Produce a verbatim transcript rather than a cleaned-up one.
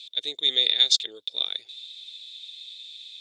I think we may ask in reply.